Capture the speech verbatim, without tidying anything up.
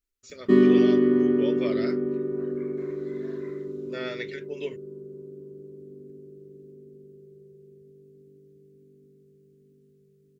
assinatura lá do, do alvará na, naquele condomínio.